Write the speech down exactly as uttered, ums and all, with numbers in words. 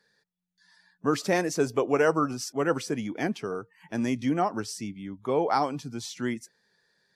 Verse ten, it says, but whatever, whatever city you enter, and they do not receive you, go out into the streets